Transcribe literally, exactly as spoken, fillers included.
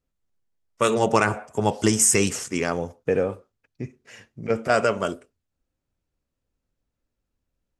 Fue como por a- como play safe, digamos, pero no estaba tan mal.